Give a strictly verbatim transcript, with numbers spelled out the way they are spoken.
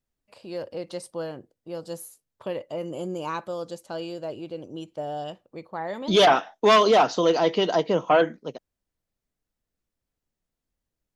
you it just wouldn't. You'll just put it in in the app. It'll just tell you that you didn't meet the requirement. Yeah. Well, yeah. So like I could I could hard like